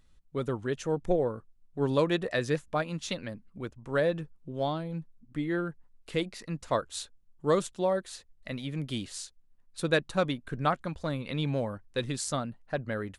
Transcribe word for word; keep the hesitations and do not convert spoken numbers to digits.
whether rich or poor, were loaded as if by enchantment with bread, wine, beer, cakes and tarts, roast larks, and even geese, so that Tubby could not complain any more that his son had married